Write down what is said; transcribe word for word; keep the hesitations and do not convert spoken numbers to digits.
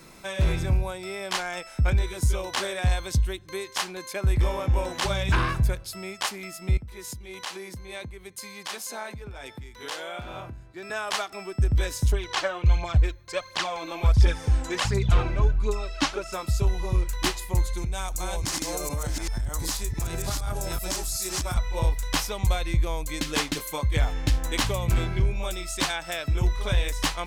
In one year, man, a nigga so great. I have a straight bitch in the telly going both ways. Touch me, tease me, kiss me, please me. I give it to you just how you like it, girl. You're now rocking with the best. Straight pound on my hip, Teflon on my chest. They say I'm no good, cause I'm so hood. Rich folks do not want me around. This shit might pop off, and this shit pop off. Somebody gon' get laid the fuck out. They call me new money, say I have no class. I'm